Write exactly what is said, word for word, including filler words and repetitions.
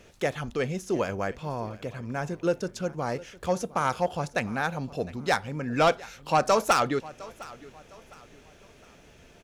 แกทำตัวเองให้สวยไว้พอแกทำหน้าเลิศเชิดไว้เขาสปาเข้าคอร์สแต่งหน้าทำผมทุกอย่างให้มันเลิศขอเจ้าสาวหยุด